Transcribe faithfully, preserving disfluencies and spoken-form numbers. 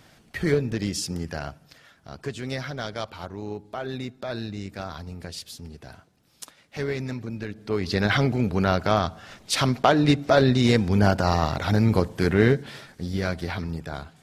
표현들이 있습니다. 그 중에 하나가 바로 빨리빨리가 아닌가 싶습니다. 해외에 있는 분들도 이제는 한국 문화가 참 빨리빨리의 문화다라는 것들을 이야기합니다.